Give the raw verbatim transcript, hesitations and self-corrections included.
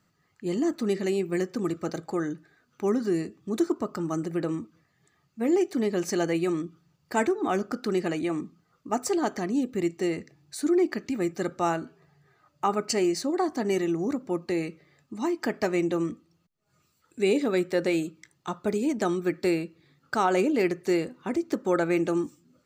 எல்லா துணிகளையும் வெளுத்து முடிப்பதற்குள் பொழுது முதுகு பக்கம் வந்துவிடும். வெள்ளை துணிகள் சிலதையும் கடும் அழுக்கு துணிகளையும் வத்சலா தனியை பிரித்து சுருணை கட்டி வைத்திருப்பாள். அவற்றை சோடா தண்ணீரில் ஊற போட்டு வாய் கட்ட வேண்டும். வேக வைத்ததை அப்படியே தம் விட்டு காலையில் எடுத்து அடித்து போட வேண்டும்.